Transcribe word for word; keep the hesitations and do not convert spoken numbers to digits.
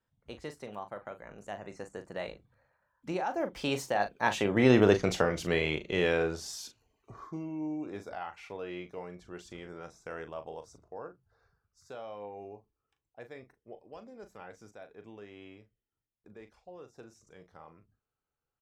existing welfare programs that have existed to date. The other piece that actually really, really concerns me is who is actually going to receive the necessary level of support. So I think w- one thing that's nice is that Italy, they call it citizens' income.